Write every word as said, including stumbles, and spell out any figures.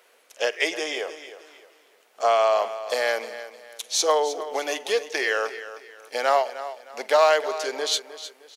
at eight A M Um, and so when they get there, and I'll, the guy with the initial